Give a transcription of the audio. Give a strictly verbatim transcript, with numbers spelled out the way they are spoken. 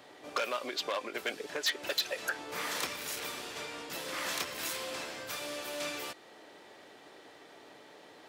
bukan nak ambil sebab melebihan sikit ajaib.